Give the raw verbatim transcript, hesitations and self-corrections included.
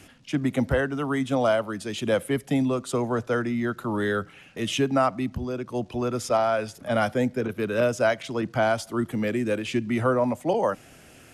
should be compared to the regional average. They should have fifteen looks over a thirty-year career. It should not be political, politicized, and I think that if it does actually pass through committee, that it should be heard on the floor.